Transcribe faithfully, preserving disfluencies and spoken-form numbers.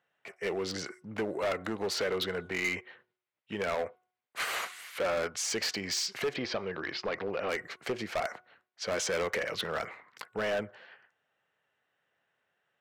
it was the uh, Google said it was going to be, you know, uh, sixty, fifty something degrees, like like fifty-five. So I said, okay, I was going to run. Ran.